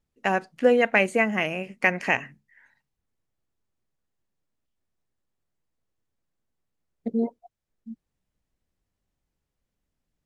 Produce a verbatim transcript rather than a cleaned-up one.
เอ่อเพื่อจะไปเซี่ยงไฮ้กันค่ะอืม